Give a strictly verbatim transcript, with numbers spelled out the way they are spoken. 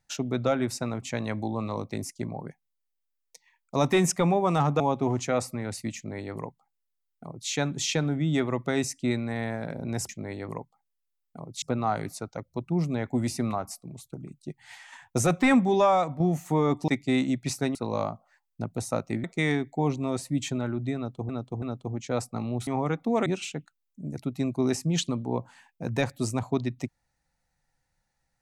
щоб далі все навчання було на латинській мові. Латинська мова нагадала тогочасної освіченої Європи. От, ще, ще нові європейські не, не освіченої Європи. От, спинаються так потужно, як у вісімнадцятому столітті. Затим була, був класики і після Нісела написати віршики. Кожна освічена людина того, на того, на тогочасна мусить нього риторик, віршик. Тут інколи смішно, бо дехто знаходить такі